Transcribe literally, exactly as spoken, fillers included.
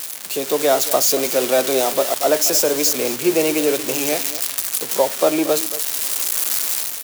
खेतों के आसपास से निकल रहा है तो यहाँ पर अलग से सर्विस लेन भी देने की ज़रूरत नहीं है। तो प्रॉपरली बस